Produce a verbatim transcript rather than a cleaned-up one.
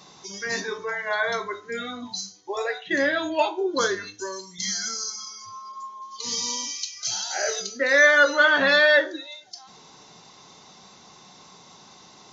The best thing I ever knew, but I can't walk away from you. I've never had